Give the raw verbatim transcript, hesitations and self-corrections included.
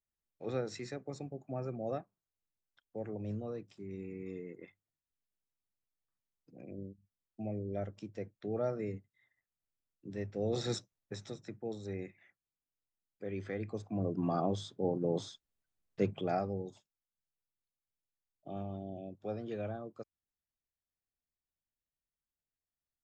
O sea, sí se ha puesto un poco más de moda por lo mismo de que mm, como la arquitectura de, de todos es- estos tipos de periféricos como los mouse o los teclados ah, pueden llegar a ocasionar